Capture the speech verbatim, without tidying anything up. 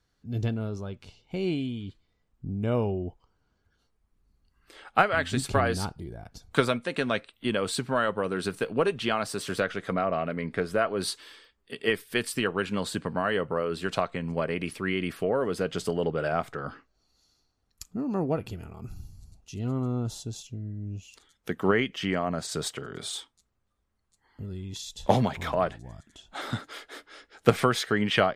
Nintendo is like, hey, no. I'm actually you surprised not do that because I'm thinking like, you know, Super Mario Brothers. If the, what did Giana Sisters actually come out on? I mean, because that was, if it's the original Super Mario Bros, you're talking what, eighty-three, eighty-four, or was that just a little bit after? I don't remember what it came out on. Giana Sisters. The Great Giana Sisters. Released. Oh my god. What? The first screenshot